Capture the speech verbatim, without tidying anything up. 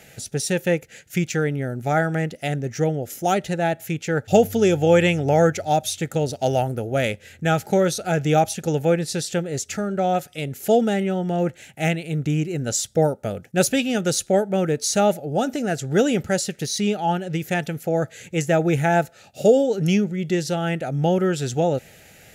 a specific feature in your environment, and the drone will fly to that feature, hopefully avoiding large obstacles along the way. Now, of course, uh, the obstacle avoidance system is turned off in full manual mode and indeed in the sport mode. Now, speaking of the sport mode itself, one thing that's really impressive to see on the Phantom four is that we have whole new redesigned motors as well as